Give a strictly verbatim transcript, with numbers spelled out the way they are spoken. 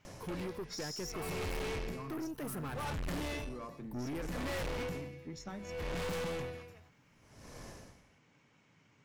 खोलिएको प्याकेजको तुरुन्तै समाधान कुरियर